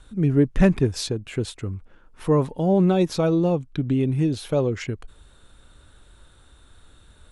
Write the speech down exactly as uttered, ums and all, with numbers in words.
Me repenteth, said Tristram, for of all knights I loved to be in his fellowship.